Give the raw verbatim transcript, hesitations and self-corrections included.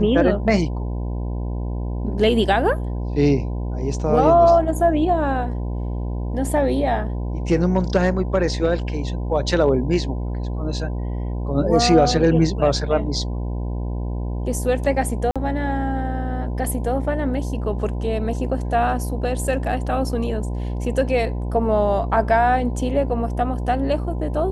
estar en México. ¿Lady Gaga? Sí, ahí estaba viendo Wow, esto. no sabía. No sabía. Y tiene un montaje muy parecido al que hizo en Coachella o el mismo, porque es con esa, con, eh, sí, va a ser Wow, el qué mismo, va a ser la suerte. misma. Qué suerte, casi todos van a, casi todos van a México, porque México está súper cerca de Estados Unidos. Siento que como acá en Chile, como estamos tan lejos de todo,